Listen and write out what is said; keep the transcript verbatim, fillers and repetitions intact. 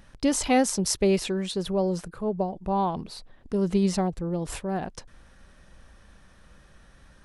This has some spacers as well as the cobalt bombs, though these aren't the real threat.